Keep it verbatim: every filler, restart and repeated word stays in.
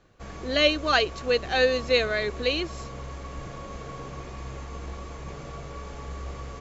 Lay white with O zero, please.